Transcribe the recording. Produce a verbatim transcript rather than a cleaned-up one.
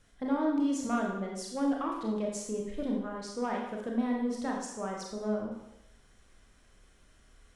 And on these monuments one often gets the epitomized life of the man whose dust lies below.